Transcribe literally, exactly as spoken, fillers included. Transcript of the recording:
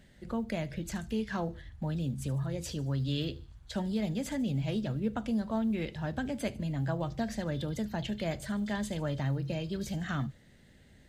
最高嘅決策機構每年召開一次會議。從二零一七年起，由於北京嘅干預，台北一直未能夠獲得世衛組織發出嘅參加世衛大會嘅邀請函。